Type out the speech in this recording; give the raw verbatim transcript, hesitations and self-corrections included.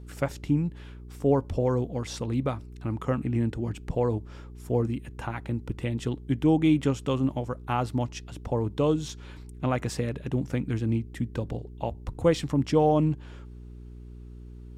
fifteen for Porro or Saliba, and I'm currently leaning towards Porro for the attacking potential. Udogie just doesn't offer as much as Porro does, and like I said, I don't think there's a need to double up. Question from John: